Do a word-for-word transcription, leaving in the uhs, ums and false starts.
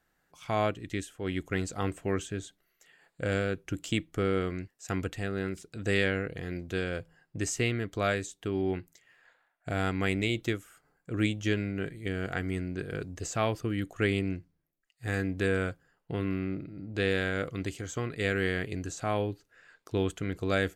hard it is for Ukraine's armed forces uh, to keep um, some battalions there, and uh, the same applies to uh, my native region, uh, I mean the, the south of Ukraine, and uh, on the on the Kherson area in the south, close to Mykolaiv.